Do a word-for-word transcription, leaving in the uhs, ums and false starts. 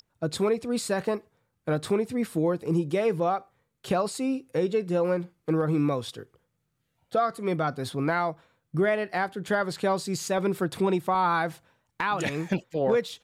a twenty-three second, and a twenty-three fourth, and he gave up Kelsey, A J Dillon, and Raheem Mostert. Talk to me about this one. Now, granted, after Travis Kelce's seven for twenty-five outing, which